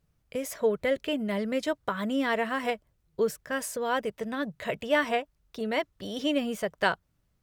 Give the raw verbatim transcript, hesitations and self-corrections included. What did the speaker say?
इस होटल के नल में जो पानी आ रहा है उसका स्वाद इतना घटिया है कि मैं पी ही नहीं सकता।